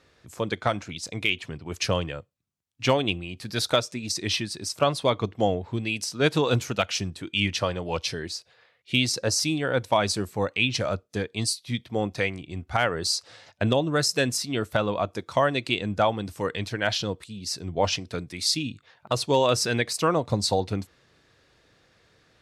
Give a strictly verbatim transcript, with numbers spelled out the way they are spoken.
for the country's engagement with China. Joining me to discuss these issues is François Godemont, who needs little introduction to E U-China watchers. He's a senior advisor for Asia at the Institut Montaigne in Paris, a non-resident senior fellow at the Carnegie Endowment for International Peace in Washington, D C, as well as an external consultant.